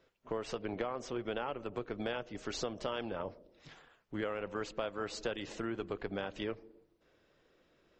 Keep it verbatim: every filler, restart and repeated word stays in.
Of course, I've been gone, so we've been out of the book of Matthew for some time now. We are in a verse-by-verse study through the book of Matthew.